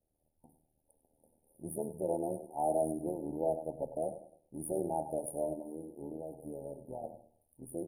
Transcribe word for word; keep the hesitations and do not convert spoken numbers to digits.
இசைத்திறனை ஆராய்ந்து உருவாக்கப்பட்ட இசை மாற்ற சோதனையை உருவாக்கியவர் யார்? இசை